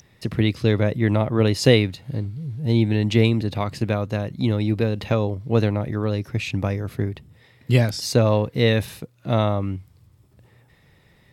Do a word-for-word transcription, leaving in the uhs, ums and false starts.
it's pretty clear that you're not really saved. And, and even in James, it talks about that, you know, you'll be able to tell whether or not you're really a Christian by your fruit. Yes. So if, um,